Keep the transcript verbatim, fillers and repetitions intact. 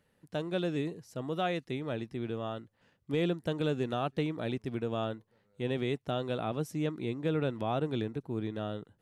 தங்களது சமுதாயத்தையும் அழித்து விடுவான், மேலும் தங்களது நாட்டையும் அழித்து விடுவான். எனவே தாங்கள் அவசியம் எங்களுடன் வாருங்கள் என்று கூறினான்.